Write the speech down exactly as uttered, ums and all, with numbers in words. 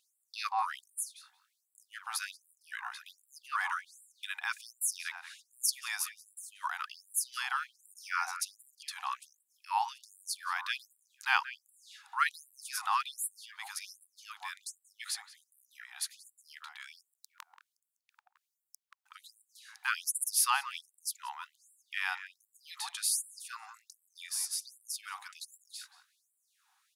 in an F using alias or an later has its to not all of your identity. Now, right, he's an audience because he plugged in using your U S B to do the. Now you sign like this moment and you to just film use so you don't get these.